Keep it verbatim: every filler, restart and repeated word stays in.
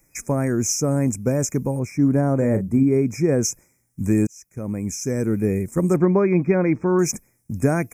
Fires Signs basketball shootout at D H S this coming Saturday. From the Vermilion County First dot com.